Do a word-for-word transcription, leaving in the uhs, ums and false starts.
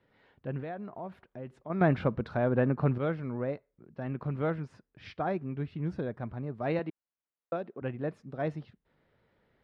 dann werden oft als Online-Shop-Betreiber deine Conversion Rate, deine Conversions steigen durch die Newsletter-Kampagne, weil ja die oder die letzten dreißig